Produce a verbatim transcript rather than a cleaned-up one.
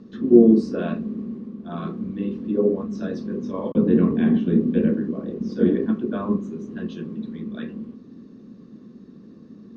tools that uh, may feel one size fits all, but they don't actually fit everybody. So you have to balance this tension between like